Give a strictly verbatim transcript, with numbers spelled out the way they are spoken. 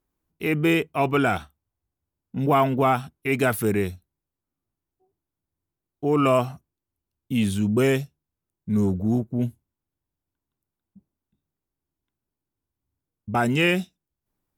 ebe ọbụla ngwa ngwa ị gafere ụlọ izugbe n'Ugwu Ukwu. Banye